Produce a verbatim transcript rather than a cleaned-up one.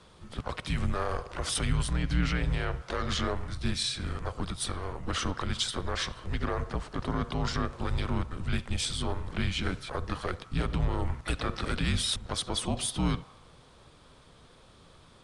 активно профсоюзные движения. Также здесь находится большое количество наших мигрантов, которые тоже планируют в летний сезон приезжать, отдыхать. Я думаю, этот рейс поспособствует